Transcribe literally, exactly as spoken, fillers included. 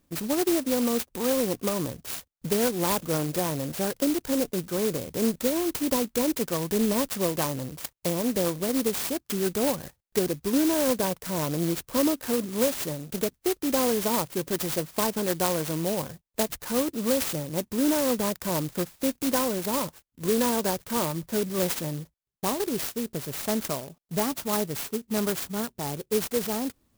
is worthy of your most brilliant moments. Their lab-grown diamonds are independently graded and guaranteed identical to natural diamonds, and they're ready to ship to your door. Go to Blue Nile dot com and use promo code LISTEN to get fifty dollars off your purchase of five hundred dollars or more. That's code LISTEN at Blue Nile dot com for fifty dollars off. Blue Nile dot com, code LISTEN. Quality sleep is essential. That's why the Sleep Number Smart Bed is designed